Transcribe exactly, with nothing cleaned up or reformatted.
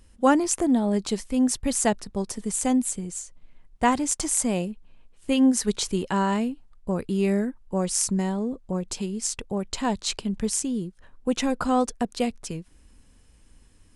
One is the knowledge of things perceptible to the senses, that is to say, things which the eye, or ear, or smell, or taste, or touch can perceive, which are called objective.